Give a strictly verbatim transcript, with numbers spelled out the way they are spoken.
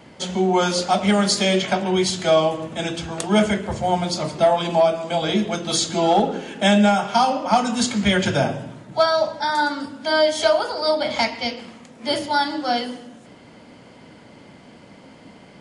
Who was up here on stage a couple of weeks ago in a terrific performance of Thoroughly Modern Millie with the school. And uh, how, how did this compare to that? Well, um, the show was a little bit hectic. This one was